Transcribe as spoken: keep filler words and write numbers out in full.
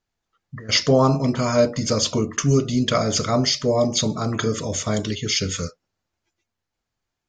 Der Sporn unterhalb dieser Skulptur diente als Rammsporn zum Angriff auf feindliche Schiffe.